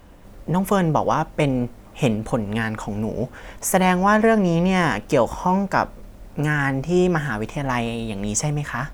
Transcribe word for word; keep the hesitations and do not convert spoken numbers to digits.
น้องเฟิร์นบอกว่าเป็นเห็นผลงานของหนูแสดงว่าเรื่องนี้เนี่ยเกี่ยวข้องกับงานที่มหาวิทยาลัยอย่างนี้ใช่ไหมคะ